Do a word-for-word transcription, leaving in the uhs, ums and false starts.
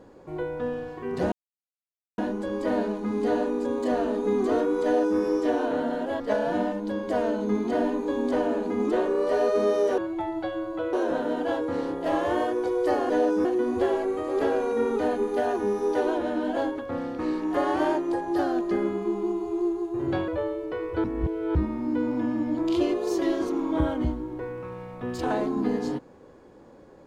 Keeps his money tight in his